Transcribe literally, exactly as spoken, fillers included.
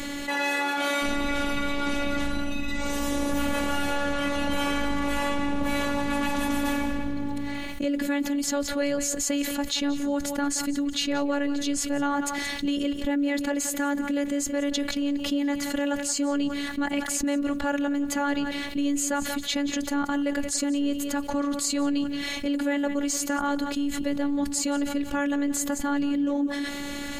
Il-Gvern ta' New South Wales se jiffaċċja vot ta' sfiduċja wara li ġie żvelat li l-Premier tal-Istat Gladys Berejiklian kienet f'relazzjoni ma' ex membru parlamentari li jinsab fiċ-ċentru ta' allegazzjonijiet ta' korruzzjoni. Il-Gvern Laburista għadu kif beda mozzjoni fil-Parlament Statali llum